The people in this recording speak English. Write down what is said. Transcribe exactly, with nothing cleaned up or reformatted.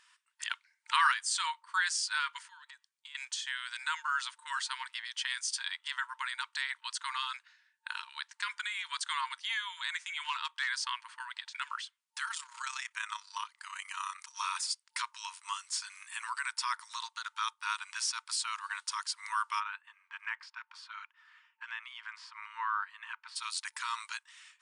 Yep. All right, so Chris, uh, before we get into the numbers, of course, I want to give you a chance to give everybody an update. What's going on uh, with the company? What's going on with you? Anything you want to update us on before we get to numbers? There's really been a lot going on the last couple of months, and, and we're going to talk a little bit about that in this episode. We're going to talk some more about it in the next episode, and then even some more in episodes to come. But